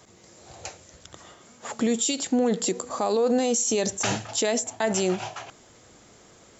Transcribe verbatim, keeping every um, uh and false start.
включить мультик холодное сердце часть один